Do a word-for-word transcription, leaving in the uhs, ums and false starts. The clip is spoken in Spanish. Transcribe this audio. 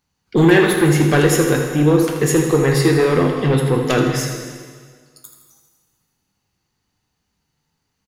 Uno de los principales atractivos es el comercio de oro en los portales.